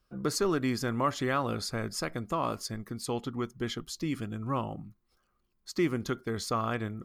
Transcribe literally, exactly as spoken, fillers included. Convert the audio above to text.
Basilides and Martialis had second thoughts and consulted with Bishop Stephen in Rome. Stephen took their side and